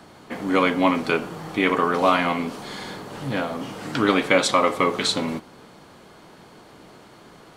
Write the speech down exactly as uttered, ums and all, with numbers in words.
Really wanted to be able to rely on uh, really fast autofocus and